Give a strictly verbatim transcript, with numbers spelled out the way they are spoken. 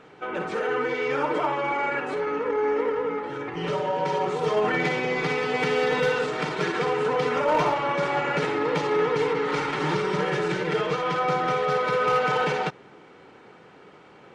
and tear me apart. Your stories, they come from your heart. We made together.